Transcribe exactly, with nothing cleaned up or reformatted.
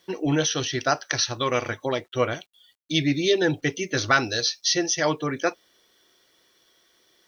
una societat caçadora-recol·lectora i vivien en petites bandes sense autoritat.